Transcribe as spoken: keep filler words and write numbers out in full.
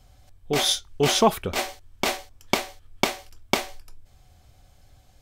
or, or softer.